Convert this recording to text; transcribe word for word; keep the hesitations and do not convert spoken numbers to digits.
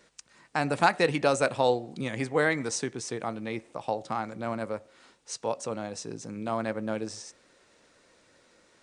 And the fact that he does that whole, you know, he's wearing the super suit underneath the whole time that no one ever spots or notices, and no one ever notices